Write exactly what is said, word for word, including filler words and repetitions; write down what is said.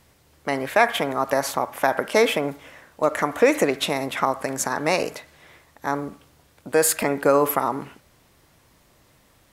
manufacturing or desktop fabrication will completely change how things are made. Um, this can go from